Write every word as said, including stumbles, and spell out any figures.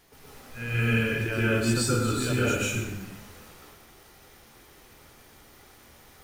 et était allé s'adosser à la cheminée.